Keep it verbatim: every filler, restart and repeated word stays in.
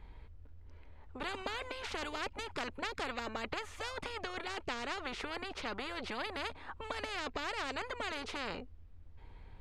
બ્રહ્માંડની શરૂઆતની કલ્પના કરવા માટે સૌથી દૂરના તારા વિશ્વની છબીઓ જોઈને મને અપાર આનંદ મળે છે.